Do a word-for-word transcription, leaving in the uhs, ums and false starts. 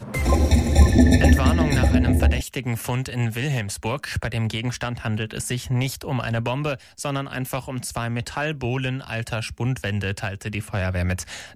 Entwarnung nach einem verdächtigen Fund in Wilhelmsburg. Bei dem Gegenstand handelt es sich nicht um eine Bombe, sondern einfach um zwei Metallbohlen alter Spundwände, teilte die Feuerwehr mit.